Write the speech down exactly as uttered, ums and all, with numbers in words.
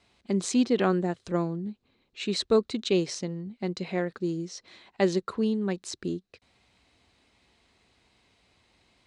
And seated on that throne, she spoke to Jason and to Heracles as a queen might speak.